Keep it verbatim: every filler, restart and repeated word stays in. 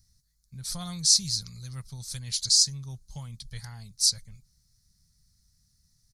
In the following season, Liverpool finished a single point behind second.